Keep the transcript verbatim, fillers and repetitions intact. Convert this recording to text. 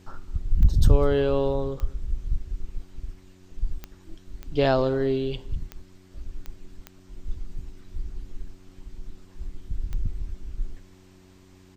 tutorial, gallery,